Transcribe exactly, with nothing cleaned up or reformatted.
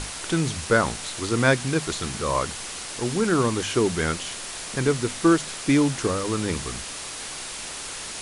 Upton's Bounce was a magnificent dog, a winner on the show bench, and of the first field trial in England.